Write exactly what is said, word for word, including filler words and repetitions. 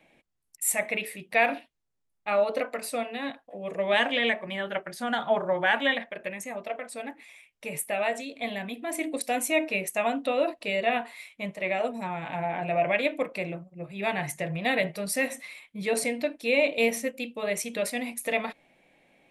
sacrificar a otra persona o robarle la comida a otra persona o robarle las pertenencias a otra persona que estaba allí en la misma circunstancia que estaban todos, que era entregados a, a- a la barbarie porque los, los iban a exterminar. Entonces, yo siento que ese tipo de situaciones extremas